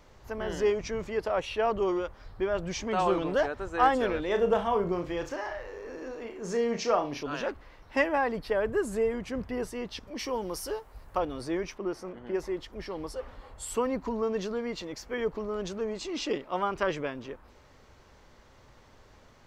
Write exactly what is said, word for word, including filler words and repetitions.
Hemen hmm. Z üçün fiyatı aşağı doğru biraz düşmek daha zorunda. Aynen öyle. Ya da daha uygun fiyata Z üçü almış olacak. Aynen. Her halükarda Z üçün piyasaya çıkmış olması, pardon Z üç Plus'ın piyasaya çıkmış olması Sony kullanıcıları için, Xperia kullanıcıları için şey, avantaj bence.